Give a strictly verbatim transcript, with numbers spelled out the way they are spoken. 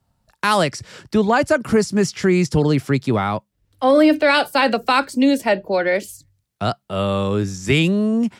Alex, do lights on Christmas trees totally freak you out? Only if they're outside the Fox News headquarters. Uh-oh, zing.